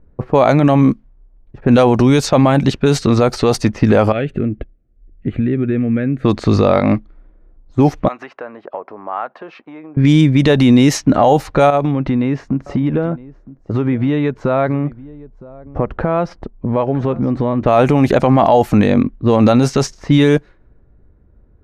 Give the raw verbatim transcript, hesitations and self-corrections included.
Bevor angenommen, ich bin da, wo du jetzt vermeintlich bist und sagst, du hast die Ziele erreicht und ich lebe den Moment sozusagen. Sucht man sich dann nicht automatisch irgendwie wieder die nächsten Aufgaben und die nächsten Ziele? So wie wir jetzt sagen, Podcast, warum sollten wir unsere Unterhaltung nicht einfach mal aufnehmen? So, und dann ist das Ziel,